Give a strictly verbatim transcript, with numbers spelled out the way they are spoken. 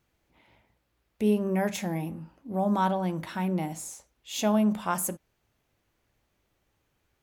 being nurturing, role modeling kindness, showing possibility.